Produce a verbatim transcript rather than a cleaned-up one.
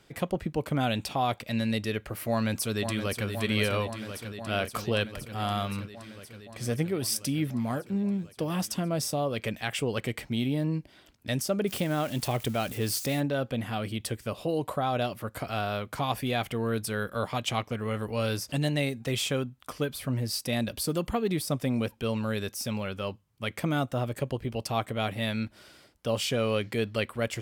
A couple people come out and talk, and then they did a performance, or they do like a video uh, clip. Um, because I think it was Steve Martin the last time I saw, like an actual, like a comedian, and somebody came out and talked about his stand-up and how he took the whole crowd out for uh, coffee afterwards, or, or hot chocolate or whatever it was. And then they they showed clips from his stand-up. So they'll probably do something with Bill Murray that's similar. They'll like come out, they'll have a couple people talk about him. They'll show a good like retro